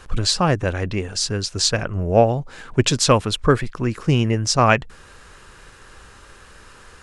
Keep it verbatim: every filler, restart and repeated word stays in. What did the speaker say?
Put aside that idea, says the satin wall, which itself is perfectly clean inside.